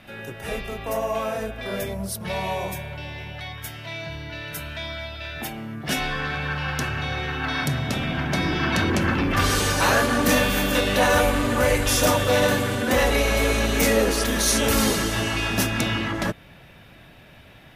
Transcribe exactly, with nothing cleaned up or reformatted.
The paper boy brings more. And if the dam breaks open many years too soon,